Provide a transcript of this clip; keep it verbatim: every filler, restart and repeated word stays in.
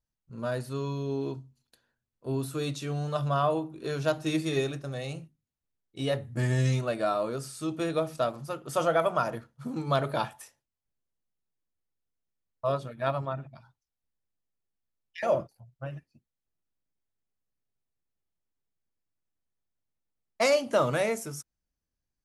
Mas o, o Switch um normal, eu já tive ele também. E é bem legal. Eu super gostava. Só, só jogava Mario. Mario Kart. Só jogava Mario Kart. É ótimo. Mas... É então, né? Esse?